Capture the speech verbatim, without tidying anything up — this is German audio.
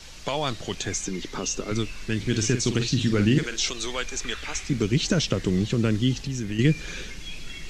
Bauernproteste nicht passte. Also wenn ich mir das jetzt so richtig überlege, wenn es schon so weit ist, mir passt die Berichterstattung nicht und dann gehe ich diese Wege,